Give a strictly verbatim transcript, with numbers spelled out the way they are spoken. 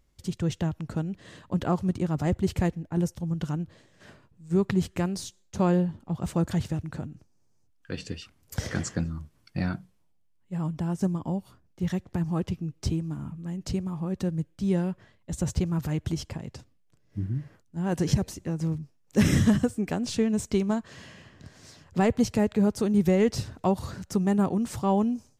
richtig durchstarten können und auch mit ihrer Weiblichkeit und alles drum und dran wirklich ganz toll auch erfolgreich werden können. Richtig, ganz genau, ja. Ja, und da sind wir auch direkt beim heutigen Thema. Mein Thema heute mit dir ist das Thema Weiblichkeit. Mhm. Ja, also ich habe also das ist ein ganz schönes Thema. Weiblichkeit gehört so in die Welt, auch zu Männern und Frauen.